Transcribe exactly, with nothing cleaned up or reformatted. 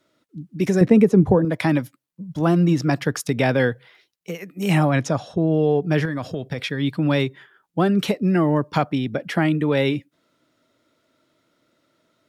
because I think it's important to kind of blend these metrics together, it, you know, and it's a whole, measuring a whole picture. You can weigh one kitten or puppy, but trying to weigh